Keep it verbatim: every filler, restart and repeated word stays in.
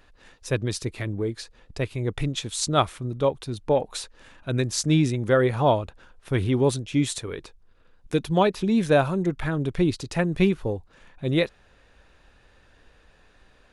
said Mister Kenwigs, taking a pinch of snuff from the doctor's box, and then sneezing very hard, for he wasn't used to it, "that might leave their hundred pound apiece to ten people, and yet